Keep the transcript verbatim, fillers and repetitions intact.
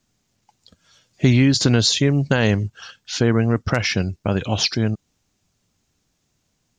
He used an assumed name, fearing repression by the Austrian.